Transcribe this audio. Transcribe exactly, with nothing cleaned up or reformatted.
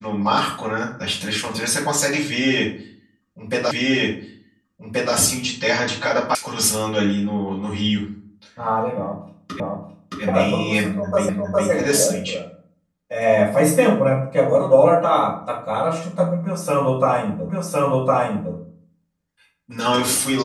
no marco, né, das três fronteiras, você consegue ver um, peda ver um pedacinho de terra de cada país cruzando ali no, no rio. Ah, legal. legal. É Cara, bem, é, tá bem, tá bem interessante. É, faz tempo, né? Porque agora o dólar tá, tá caro, acho que tá compensando ou tá ainda. Compensando ou tá ainda. Não, eu fui